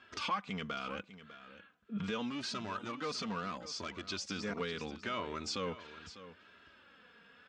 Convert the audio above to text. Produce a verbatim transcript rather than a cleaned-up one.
talking about it, they'll move somewhere, they'll go somewhere else. Like it just is the way it'll go. And so